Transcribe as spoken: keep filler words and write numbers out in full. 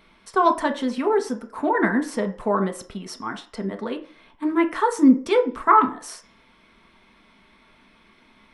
It all touches yours at the corner, said poor Miss Peasemarsh timidly, and my cousin did promise.